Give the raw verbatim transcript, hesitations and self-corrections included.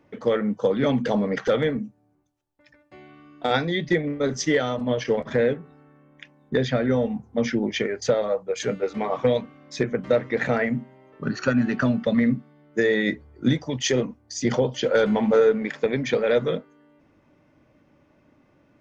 כל, כל יום כמה מכתבים. אני הייתי מציע משהו אחר. יש היום משהו שיצא בזמן האחרון, ספר דרכי חיים, והזכרתי את זה כמה פעמים, זה ליקוד של שיחות, מכתבים של הרב,